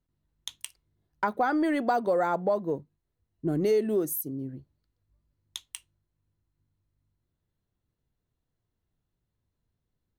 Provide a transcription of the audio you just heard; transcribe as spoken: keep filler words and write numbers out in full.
Akwa mmiri gbagọrọ agbagọ nọ n'elu osimiri.